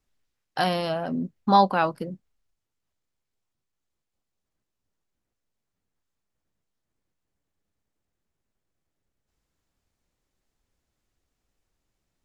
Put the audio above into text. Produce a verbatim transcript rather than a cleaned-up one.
آم، موقع وكده.